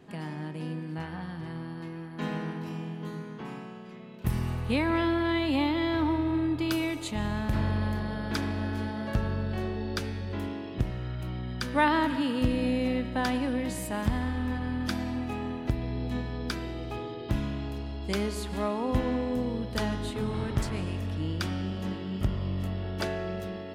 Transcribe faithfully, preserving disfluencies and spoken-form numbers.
Here I am, dear child, right here by your side. This road that you're taking